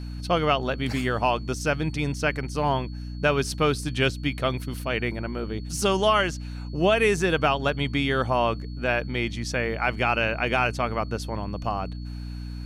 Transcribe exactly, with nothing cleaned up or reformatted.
Talk about Let Me Be Your Hog, the seventeen second song that was supposed to just be kung fu fighting in a movie. So Lars, what is it about Let Me Be Your Hog that made you say, I've got to I got to talk about this one on the pod?